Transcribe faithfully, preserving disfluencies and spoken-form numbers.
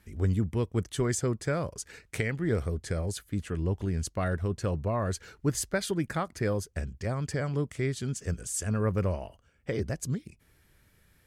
when you book with Choice Hotels. Cambria Hotels feature locally inspired hotel bars with specialty cocktails and downtown locations in the center of it all. Hey, that's me.